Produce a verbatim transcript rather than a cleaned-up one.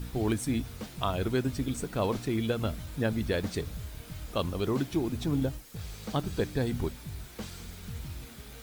Policy Ayurveda ചികിത്സ cover ചെയ്യില്ലെന്നാ ഞാൻ വിചാരിച്ചേ. തന്നവരോട് ചോദിച്ചുമില്ല. അത് തെറ്റായിപ്പോയി.